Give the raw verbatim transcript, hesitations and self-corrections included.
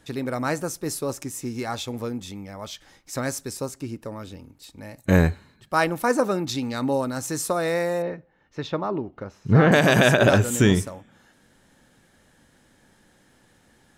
Te lembra mais das pessoas que se acham Wandinha. Eu acho que são essas pessoas que irritam a gente, né? É. Tipo, ai, não faz a Wandinha, Mona. Você só é... Você chama Lucas. É, sim.